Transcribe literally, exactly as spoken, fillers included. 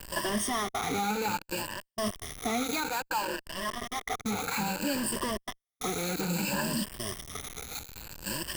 我的下巴要两边，咱要不要搞抹开？面子过，我觉得就没啥。